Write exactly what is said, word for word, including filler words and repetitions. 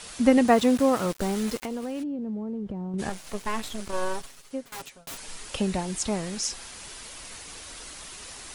Then a bedroom door opened, and a lady in a morning gown of the fashionable Cleopatra came downstairs.